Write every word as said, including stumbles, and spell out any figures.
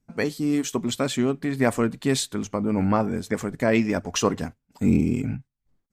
έχει στο πλωστάσιο της διαφορετικές τέλος πάντων ομάδες, διαφορετικά είδη από ξόρκια η,